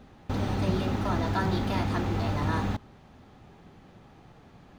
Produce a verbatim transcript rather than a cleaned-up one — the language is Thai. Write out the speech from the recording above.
ใจเย็นก่อนแล้วตอนนี้แกทำอยู่ไหนแล้วล่ะ